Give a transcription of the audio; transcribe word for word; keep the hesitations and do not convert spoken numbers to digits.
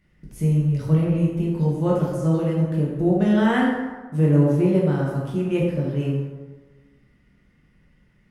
עצים יכולים לעתים קרובות לחזור אלינו כבומרנג ולהוביל למאבקים יקרים.